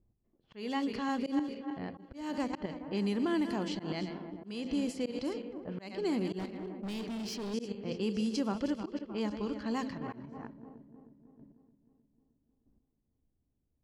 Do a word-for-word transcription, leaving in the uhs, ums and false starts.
ශ්‍රී ලංකාවෙන් උපයාගත්ත ඒ නිර්මාණ කෞශල්‍යයන් මේ දේශයට රැගෙන ඇවිල්ලා මේ දේශයේ ඒ බීජ වපරපු ඒ අපූර්ව කලාකරුවන් නිසා.